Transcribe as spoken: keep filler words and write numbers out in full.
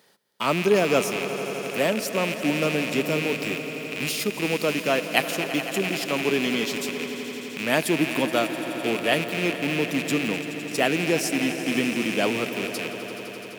Andre Agassi grand slam tournament জেতার মধ্যে বিশ্ব ক্রমতালিকায় একশো একচল্লিশ নম্বরে নেমে এসেছিল। ম্যাচ অভিজ্ঞতা ও র্যাঙ্কিংয়ের উন্নতির জন্য চ্যালেঞ্জার সিরিজ ইভেন্টগুলি ব্যবহার করেছে।